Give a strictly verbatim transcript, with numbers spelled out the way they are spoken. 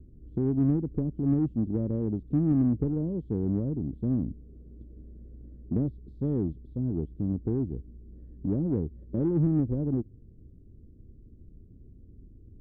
So he made a proclamation throughout all of his kingdom, and put it also in writing, saying, Thus says Cyrus, king of Persia, Yahweh, Elohim of heaven,